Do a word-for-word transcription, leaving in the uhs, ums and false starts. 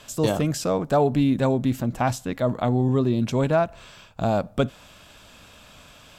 still yeah. think so. That will be that will be fantastic. I, I will really enjoy that. Uh, but